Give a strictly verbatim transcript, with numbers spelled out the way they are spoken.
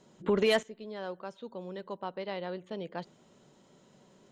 Ipurdia zikina daukazu komuneko papera erabiltzen ikasi.